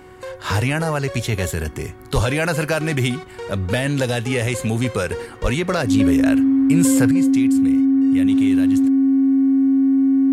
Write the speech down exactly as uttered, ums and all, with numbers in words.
हरियाणा वाले पीछे कैसे रहते? तो हरियाणा सरकार ने भी बैन लगा दिया है इस मूवी पर। और ये बड़ा अजीब है यार, इन सभी स्टेट्स में यानी कि राजस्थान